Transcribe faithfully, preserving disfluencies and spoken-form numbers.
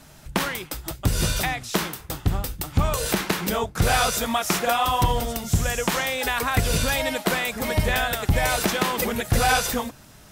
Free. Action. Ho. No clouds in my stones. Let it rain. I hydroplane in the bank. Coming down like a Dow Jones. When the clouds come.